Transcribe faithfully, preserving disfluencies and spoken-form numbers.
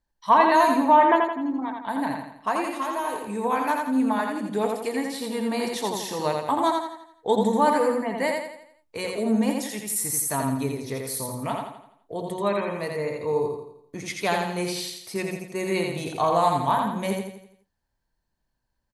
Hâlâ yuvarlak mimar Aynen. Hayır, hâlâ yuvarlak mimariyi dörtgene çevirmeye çalışıyorlar ama o duvar örmede, eee, o metrik sistem gelecek sonra. O duvar örmede o üçgenleştirdikleri bir alan var. Met